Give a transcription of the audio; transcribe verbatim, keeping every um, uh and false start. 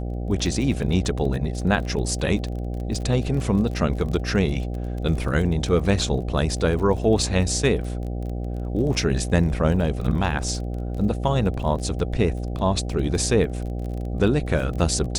which is even eatable in its natural state, is taken from the trunk of the tree and thrown into a vessel placed over a horsehair sieve. Water is then thrown over the mass, and the finer parts of the pith pass through the sieve. The liquor thus obtained